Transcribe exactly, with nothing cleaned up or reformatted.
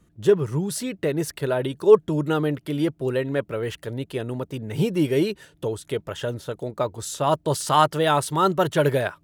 जब रूसी टेनिस खिलाड़ी को टूर्नामेंट के लिए पोलैंड में प्रवेश करने की अनुमति नहीं दी गई तो उसके प्रशंसकों का गुस्सा तो सातवें आसमान पर चढ़ गया।